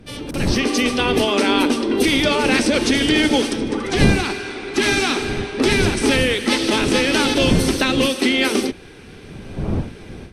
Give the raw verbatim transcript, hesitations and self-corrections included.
Pra gente namorar, que horas eu te ligo? Tira, tira, tira, sei que fazer amor, tá louquinha.